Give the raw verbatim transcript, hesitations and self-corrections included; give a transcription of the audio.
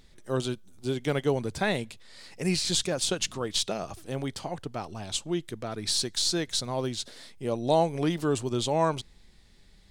or is it, is it going to go in the tank? And he's just got such great stuff. And we talked about last week about he's six foot six and all these, you know, long levers with his arms.